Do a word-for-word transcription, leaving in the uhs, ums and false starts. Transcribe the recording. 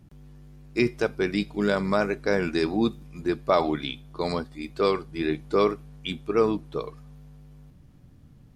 Esta película marca el debut de Pauly como escritor, director y productor.